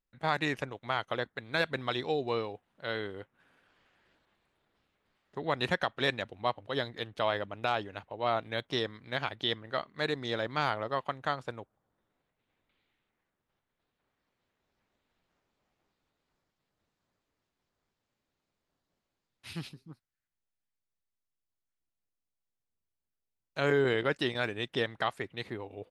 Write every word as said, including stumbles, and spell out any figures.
เป็นภาคที่สนุกมากเขาเรียกเป็นน่าจะเป็นมาริโอเวิลด์เออทุกวันนี้ถ้ากลับไปเล่นเนี่ยผมว่าผมก็ยังเอนจอยกับมันได้อยู่นะเพราะว่าเนื้อเกมเนื้อหาเกมมันก็ไม่ได้มีอะไรมากแล้วก็ค่อนข้างสนุกเออก็จริงนะเดี๋ยวนี้เกมกราฟิกนี่คือโอ้โห